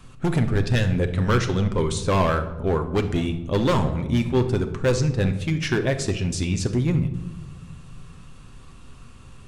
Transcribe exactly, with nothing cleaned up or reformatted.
Who can pretend that commercial imposts are, or would be, alone equal to the present and future exigencies of the Union?